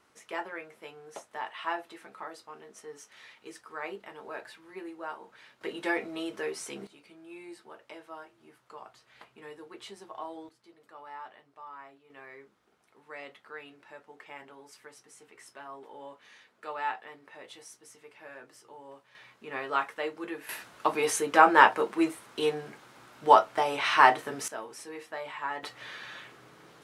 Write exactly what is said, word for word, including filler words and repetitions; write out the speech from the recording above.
Gathering things that have different correspondences is great and it works really well, but you don't need those things. You can use whatever you've got. You know, the witches of old didn't go out and buy, you know, red, green, purple candles for a specific spell, or go out and purchase specific herbs, or, you know, like, they would have obviously done that, but within what they had themselves. So if they had